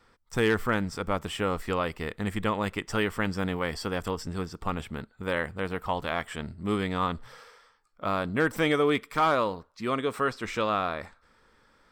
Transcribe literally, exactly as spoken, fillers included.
Tell your friends about the show if you like it. And if you don't like it, tell your friends anyway, so they have to listen to it as a punishment. There. There's our call to action. Moving on. Uh, nerd thing of the week. Kyle, do you want to go first or shall I?